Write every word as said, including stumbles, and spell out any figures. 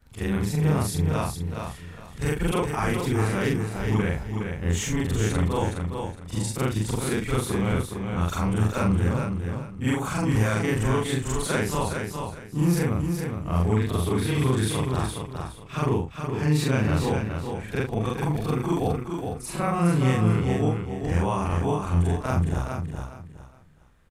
개념이 생겨났습니다. 대표적 아이티 회사인 구레 슈미트 회장도 디지털 디톡스의 필요성을 강조했다는데요. 미국 한 대학의 졸업식 조사에서 인생은 모니터 속에서 이루어질 수 없다. 하루 한 시간이라도 휴대폰과 컴퓨터를 끄고 사랑하는 이의 눈을 보고 대화하라고 강조했답니다.